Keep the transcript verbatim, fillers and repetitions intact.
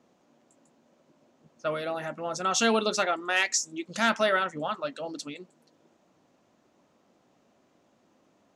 So that way it only happened once. And I'll show you what it looks like on max. And you can kind of play around if you want, like go in between.